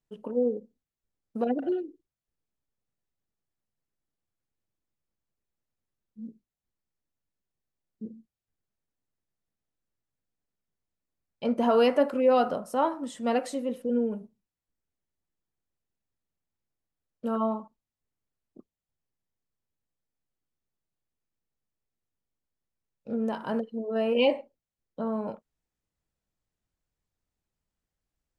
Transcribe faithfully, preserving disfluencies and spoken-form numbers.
الكروب برضه. انت هوايتك رياضة صح؟ مش مالكش في الفنون؟ اه. لا انا هوايات. اه.